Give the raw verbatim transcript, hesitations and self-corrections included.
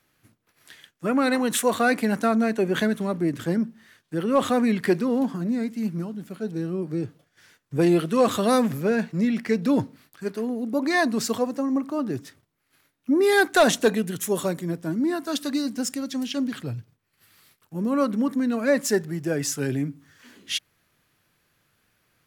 ויאמר אליהם רדפו אחריי כי נטע אדוני את אויביכם את מואב בידכם, וירדו אחריו וילכדו, אני הייתי מאוד מפחד, וירדו אחריו ונלכדו. הוא בוגד, הוא סוחב אותם למלכודת. מי אתה שתגיד רדפו אחריי כי נטע? מי אתה שתגיד, תזכיר את שם השם בכלל? הוא אומר לו, דמות מנועצת בידי הישראלים,